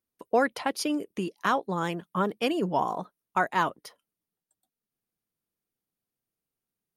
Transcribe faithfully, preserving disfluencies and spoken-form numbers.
or touching the outline on any wall are out.